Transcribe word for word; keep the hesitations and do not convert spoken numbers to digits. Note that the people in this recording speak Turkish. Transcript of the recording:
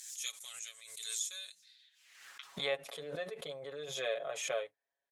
Japonca mı İngilizce? Yetkili dedik İngilizce aşağı.